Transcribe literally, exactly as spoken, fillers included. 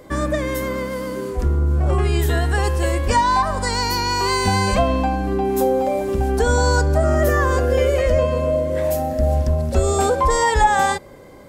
Oui, je veux te garder toute la nuit, toute la